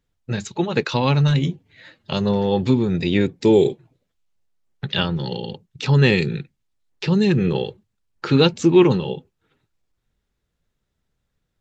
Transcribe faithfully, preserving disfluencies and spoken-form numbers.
ね、そこまで変わらない、あの、部分で言うと、あの、去年、去年のくがつ頃の